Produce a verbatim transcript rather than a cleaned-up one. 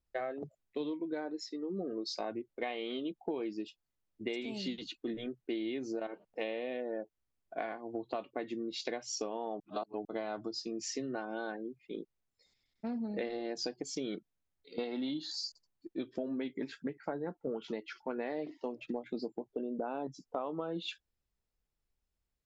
Cara, em todo lugar assim no mundo, sabe? Para N coisas. Desde, Sim. tipo, limpeza até ah, voltado para administração, para você ensinar, enfim. Uhum. É, só que assim, eles vão meio, que- eles meio que fazem a ponte, né? Te conectam, te mostram as oportunidades e tal, mas